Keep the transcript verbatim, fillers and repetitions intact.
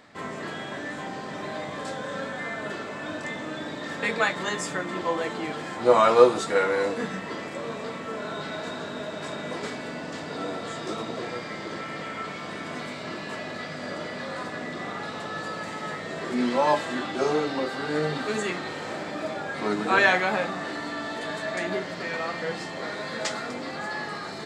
Big Mike lives from people like you. No, I love this guy, man. You off, you're done, my friend. Who's he? Oh yeah, go ahead. Wait, you can take it off first.